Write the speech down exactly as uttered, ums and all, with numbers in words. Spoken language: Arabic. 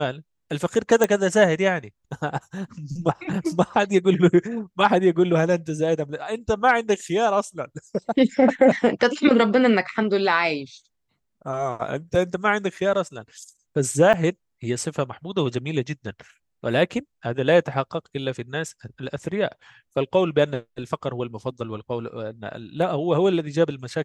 فعلا. الفقير كذا كذا زاهد يعني. ما ما حد يقول له، ما حد يقول له هل انت زاهد أم لا. انت ما عندك خيار اصلا. انت تحمد ربنا انك الحمد لله عايش. اه انت انت ما عندك خيار اصلا. فالزاهد هي صفة محمودة وجميلة جدا، ولكن هذا لا يتحقق الا في الناس الاثرياء. فالقول بان الفقر هو المفضل، والقول ان لا، هو هو الذي جاب المشاكل